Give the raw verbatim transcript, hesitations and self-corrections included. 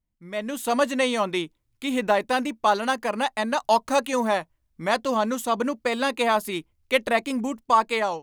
ਮੈਨੂੰ ਸਮਝ ਨਹੀਂ ਆਉਂਦੀ ਕਿ ਹਦਾਇਤਾਂ ਦੀ ਪਾਲਣਾ ਕਰਨਾ ਇੰਨਾ ਔਖਾ ਕਿਉਂ ਹੈ। ਮੈਂ ਤੁਹਾਨੂੰ ਸਭ ਨੂੰ ਪਹਿਲਾਂ ਕਿਹਾ ਸੀ ਕਿ ਟ੍ਰੈਕਿੰਗ ਬੂਟ ਪਾ ਕੇ ਆਓ।